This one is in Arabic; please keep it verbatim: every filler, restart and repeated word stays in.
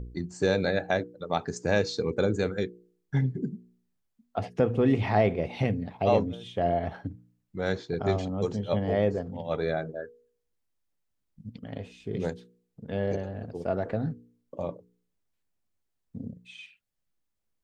انسان اي حاجه، انا ما عكستهاش، انا قلت لك زي ما هي. اصل انت بتقول لي حاجه يعني حاجه اه مش ماشي. اه. ماشي تمشي انا قلت كرسي مش اه بني خالص ادم يعني. نار يعني عادي. ماشي قشطة. ماشي كده آه، دور. اسالك انا. اه. ماشي.